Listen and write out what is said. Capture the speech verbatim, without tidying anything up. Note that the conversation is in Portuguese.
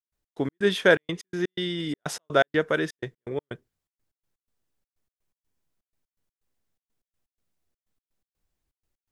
comidas diferentes e a saudade de aparecer em algum momento.